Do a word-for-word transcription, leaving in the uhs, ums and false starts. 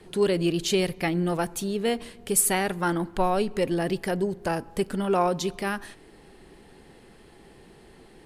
strutture di ricerca innovative che servano poi per la ricaduta tecnologica